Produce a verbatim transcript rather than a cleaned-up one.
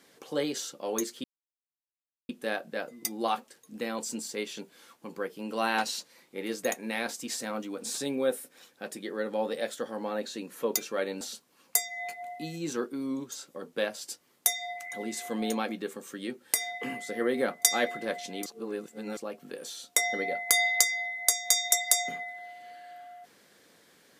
place. Always keep keep that, that locked down sensation when breaking glass. It is that nasty sound you wouldn't sing with, uh, to get rid of all the extra harmonics so you can focus right in. E's or oohs are best. At least for me, it might be different for you. So here we go. Eye protection. And it's like this. Here we go.